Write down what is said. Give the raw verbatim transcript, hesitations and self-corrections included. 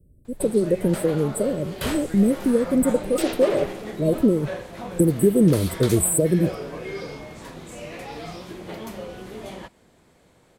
You could be looking for a new job, or might be open to the perfect role, like me. In a given month, over seventy...